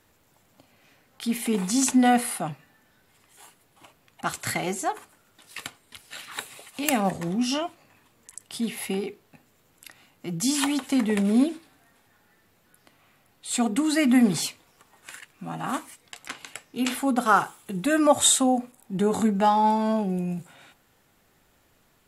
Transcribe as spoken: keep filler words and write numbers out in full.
qui fait dix-neuf par treize. Et un rouge qui fait dix-huit et demi sur douze et demi. Voilà. Il faudra deux morceaux de ruban ou